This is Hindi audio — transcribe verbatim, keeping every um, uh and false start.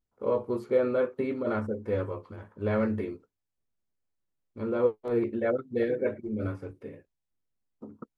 तो आप उसके अंदर टीम बना सकते हैं, आप अपना इलेवन टीम, मतलब इलेवन प्लेयर का टीम बना सकते हैं।